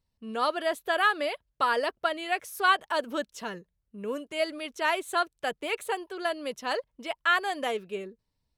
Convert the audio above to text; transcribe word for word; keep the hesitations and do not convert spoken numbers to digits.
नव रेस्तरांमे पालक पनीरक स्वाद अद्भुत छल। नून तेल मिरचाइ सब ततेक सन्तुलनमे छल जे आनन्द आबि गेल।